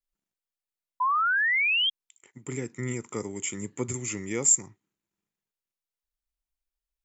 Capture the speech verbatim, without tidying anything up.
блядь, нет, короче, не подружим, ясно?